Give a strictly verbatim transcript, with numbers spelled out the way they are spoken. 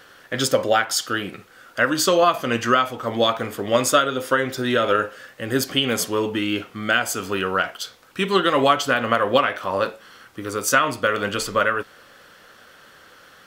and just a black screen. Every so often, a giraffe will come walking from one side of the frame to the other, and his penis will be massively erect. People are going to watch that no matter what I call it, because it sounds better than just about everything.